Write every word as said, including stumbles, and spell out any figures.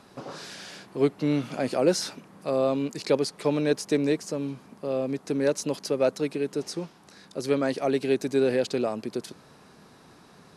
Rücken, eigentlich alles. Ähm, ich glaube, es kommen jetzt demnächst am äh, Mitte März noch zwei weitere Geräte dazu. Also wir haben eigentlich alle Geräte, die der Hersteller anbietet.